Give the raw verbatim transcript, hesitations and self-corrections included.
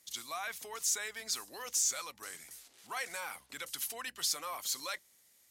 July fourth savings are worth celebrating. Right now, get up to forty percent off select